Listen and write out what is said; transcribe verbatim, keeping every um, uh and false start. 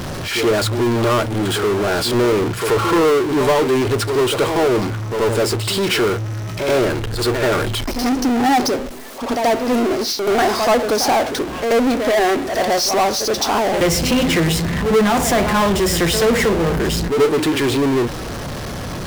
She asked me not use her last name. For her, Uvalde hits close to home, both as a teacher and as a parent. I can't imagine what that means. My heart goes out to every parent that has lost a child. As teachers, we're not psychologists or social workers. Local Teachers Union.